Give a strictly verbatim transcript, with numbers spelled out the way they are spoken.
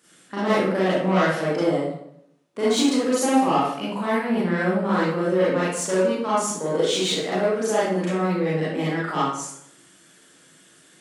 I might regret it more if I did. Then she took herself off, inquiring in her own mind whether it might still be possible that she should ever preside in the drawing-room at Manor Cross.